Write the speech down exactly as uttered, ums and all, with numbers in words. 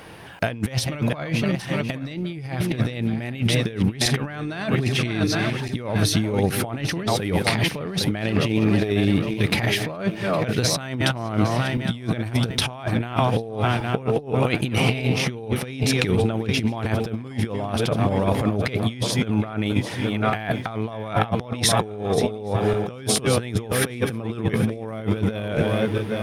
investment equation, and then you have to then manage the risk around that, which is your, obviously your financial risk, so your cash flow risk, managing the, the cash flow. But at the same time, you're going to have to tighten up or, or, or enhance your feed skills. In other words, you might have to move your livestock more often or get used to them running at a lower body score or those sorts of things, or feed them a little bit more over the, over the